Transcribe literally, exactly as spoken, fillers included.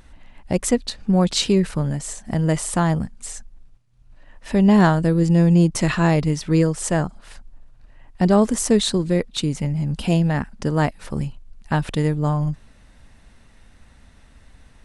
except more cheerfulness and less silence. For now there was no need to hide his real self, and all the social virtues in him came out delightfully after their long